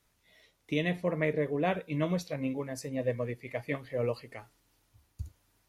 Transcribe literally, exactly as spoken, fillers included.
Tiene forma irregular y no muestra ninguna seña de modificación geológica.